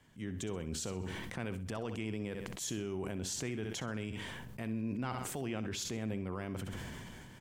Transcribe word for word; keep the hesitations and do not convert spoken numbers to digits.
you're doing. So kind of delegating it to an estate attorney and not fully understanding the ramifications.